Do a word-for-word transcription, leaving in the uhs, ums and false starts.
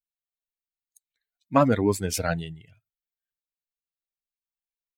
Máme rôzne zranenia.